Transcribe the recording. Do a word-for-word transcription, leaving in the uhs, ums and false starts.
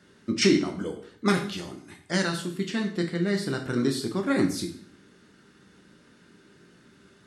Cino blu, Marchionne, era sufficiente che lei se la prendesse con Renzi.